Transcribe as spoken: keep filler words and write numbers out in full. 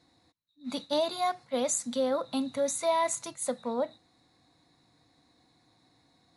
The area press gave enthusiastic support.